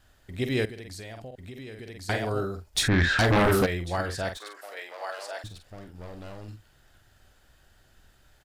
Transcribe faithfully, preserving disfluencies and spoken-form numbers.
To give you a good example, to give you a good example, I were to I were a wireless access point, well known.